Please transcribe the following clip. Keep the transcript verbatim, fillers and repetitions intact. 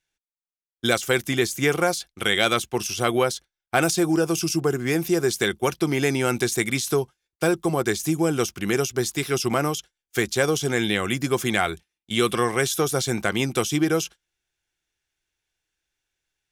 Las fértiles tierras, regadas por sus aguas, han asegurado su supervivencia desde el cuarto milenio antes de Cristo, tal como atestiguan los primeros vestigios humanos fechados en el Neolítico final y otros restos de asentamientos íberos